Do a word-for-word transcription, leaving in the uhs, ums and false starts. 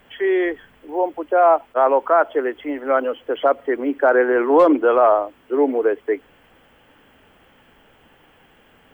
și vom putea aloca cele cinci milioane o sută șapte mii care le luăm de la drumul respectiv.